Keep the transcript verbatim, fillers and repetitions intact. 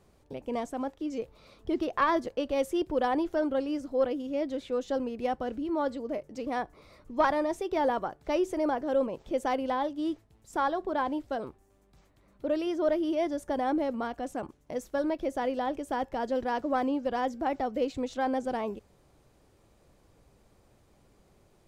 लेकिन ऐसा मत कीजिए, क्योंकि आज एक ऐसी पुरानी फिल्म रिलीज हो रही है जो सोशल मीडिया पर भी मौजूद है। जी हाँ, वाराणसी के अलावा कई सिनेमाघरों में खेसारी लाल की सालों पुरानी फिल्म रिलीज हो रही है जिसका नाम है मां कसम। इस फिल्म में खेसारी लाल के साथ काजल राघवानी, विराज भट्ट, अवधेश मिश्रा नजर आएंगे।